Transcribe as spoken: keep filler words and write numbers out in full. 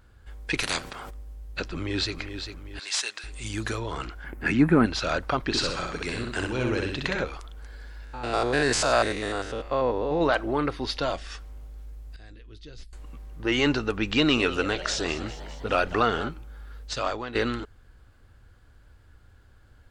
picking up at the music, music, music. And he said, you go on. Now you go inside, pump yourself up again, and we're ready to go. I went inside again. I thought, oh, all that wonderful stuff. And it was just the end of the beginning of the next scene that I'd blown. So I went in.